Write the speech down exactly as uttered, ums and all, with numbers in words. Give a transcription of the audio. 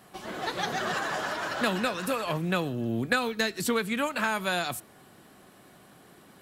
No, no, oh, no, no. So if you don't have a... a